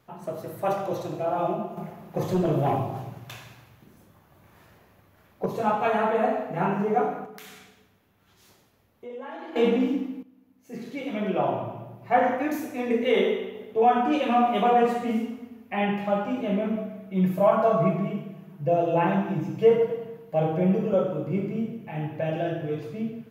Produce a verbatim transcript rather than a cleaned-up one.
सबसे first question कर रहा हूं, क्वेश्चन नंबर वन। क्वेश्चन आपका यहां पे है, ध्यान दीजिएगा। ए line A B sixty M M long has its and A twenty M M above H P and thirty M M in front of V P. The line is kept perpendicular to V P and parallel to H P.